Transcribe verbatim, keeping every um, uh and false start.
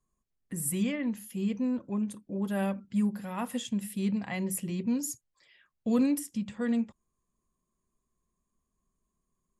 Seelenfäden und oder biografischen Fäden eines Lebens und die Turning